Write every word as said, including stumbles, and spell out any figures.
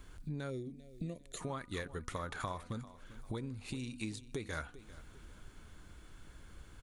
"No, not quite yet," replied Halfman. "When he is bigger."